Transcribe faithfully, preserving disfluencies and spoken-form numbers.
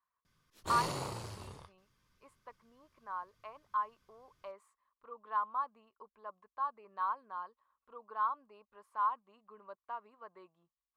ਇਸ ਤਕਨੀਕ ਨਾਲ ਐਨ ਆਈ ਓ ਐਸ ਪ੍ਰੋਗਰਾਮਾਂ ਦੀ ਉਪਲਬਧਤਾ ਦੇ ਨਾਲ ਨਾਲ ਪ੍ਰੋਗਰਾਮ ਦੇ ਪ੍ਰਸਾਰ ਦੀ ਗੁਣਵੱਤਾ ਵੀ ਵਧੇਗੀ।